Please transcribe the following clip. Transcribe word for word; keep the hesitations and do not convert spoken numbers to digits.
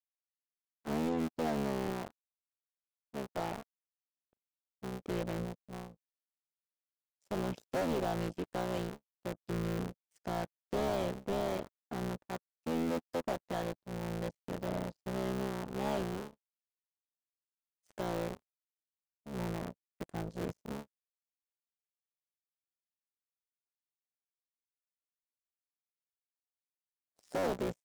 ああいうってあの、なんか、なんて言えばいいのかな。その一人が短い時に使って、で、あの、タッピングとかってあると思うんですけど、それの前に使うものって感じですね。そうです